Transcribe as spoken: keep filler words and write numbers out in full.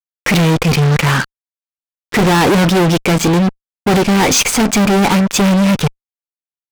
그를 데려오라. 그가 여기 오기까지는 우리가 식사 자리에 앉지 아니하겠다.